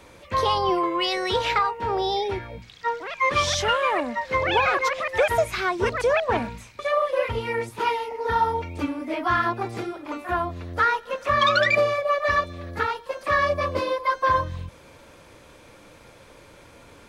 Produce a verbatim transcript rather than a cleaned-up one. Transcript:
Can you really help me? Sure. Watch, this is how you do it. Do your ears hang low? Do they wobble to and fro? I can tie them in a knot. I can tie them in a bow.